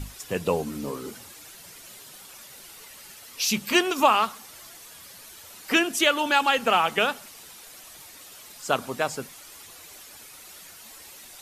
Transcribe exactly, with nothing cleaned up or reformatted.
este Domnul. Și cândva, când ți-e lumea mai dragă, s-ar putea să